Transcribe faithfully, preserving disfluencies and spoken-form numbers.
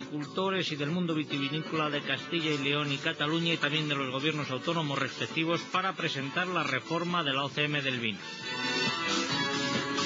agricultores y del mundo vitivinícola de Castilla y León y Cataluña y también de los gobiernos autónomos respectivos para presentar la reforma de la O C M del vino.